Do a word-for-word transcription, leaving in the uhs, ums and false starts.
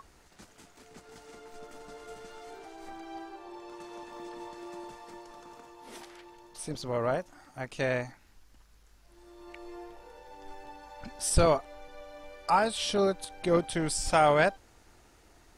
Seems about right. Okay. So I should go to Sauet